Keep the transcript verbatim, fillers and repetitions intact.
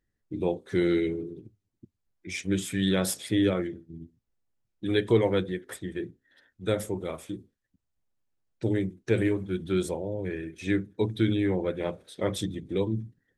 Donc, euh, je me suis inscrit à une, une école, on va dire, privée d'infographie pour une période de deux ans et j'ai obtenu, on va dire, un, un petit diplôme.